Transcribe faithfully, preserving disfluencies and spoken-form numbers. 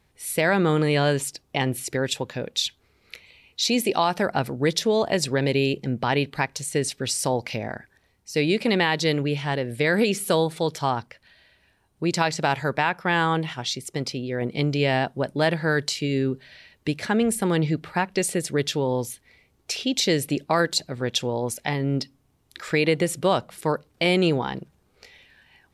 ceremonialist, and spiritual coach. She's the author of Ritual as Remedy, Embodied Practices for Soul Care. So you can imagine we had a very soulful talk. We talked about her background, how she spent a year in India, what led her to becoming someone who practices rituals, teaches the art of rituals, and created this book for anyone.